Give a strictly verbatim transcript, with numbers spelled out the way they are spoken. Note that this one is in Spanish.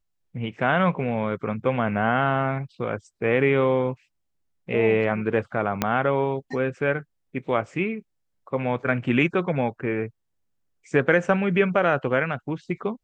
Mexicano, como de pronto Maná, Soda Stereo, eh, Uf, Andrés Calamaro, puede ser tipo así, como tranquilito, como que se presta muy bien para tocar en acústico.